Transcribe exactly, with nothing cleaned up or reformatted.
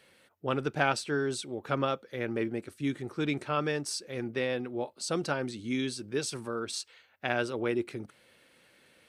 One of the pastors will come up and maybe make a few concluding comments, and then will sometimes use this verse as a way to conclude.